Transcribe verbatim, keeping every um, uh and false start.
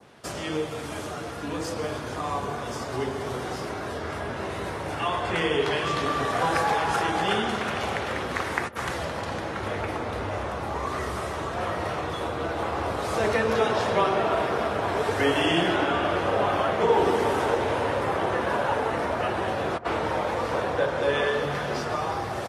Okay, mention the first one safely. Second touch run. Ready? Go! That day.